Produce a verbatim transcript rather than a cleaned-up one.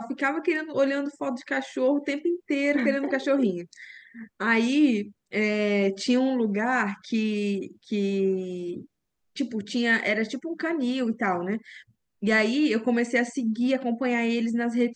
ficava querendo, olhando foto de cachorro o tempo inteiro, querendo um cachorrinho. Aí é, tinha um lugar que, que, tipo, tinha, era tipo um canil e tal, né? E aí eu comecei a seguir, acompanhar eles nas redes